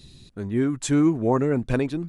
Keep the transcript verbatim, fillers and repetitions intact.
And you too, Warner and Pennington?